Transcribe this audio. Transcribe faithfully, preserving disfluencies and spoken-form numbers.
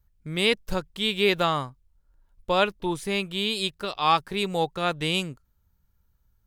में थक्की गेदा आं पर तुसें गी इक आखरी मौका देङ।